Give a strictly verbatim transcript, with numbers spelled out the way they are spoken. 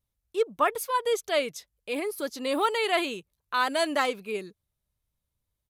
ई बड्ड स्वादिष्ट अछि, एहन सोचनेहो नहि रही। आनन्द आबि गेल।